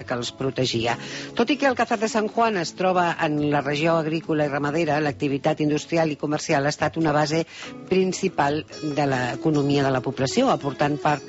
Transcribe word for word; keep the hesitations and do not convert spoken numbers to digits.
que els protegia. Tot i que el Alcázar de San Juan es troba en la regió agrícola i ramadera, l'activitat industrial i comercial ha estat una base principal de l'economia de la població, aportant part